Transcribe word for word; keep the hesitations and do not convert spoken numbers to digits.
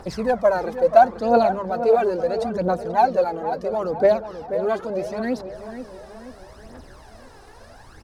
Sirve para respetar todas las normativas del derecho internacional, de la normativa europea, en unas condiciones